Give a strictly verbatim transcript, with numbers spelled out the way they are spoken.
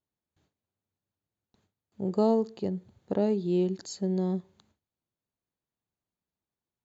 галкин про ельцина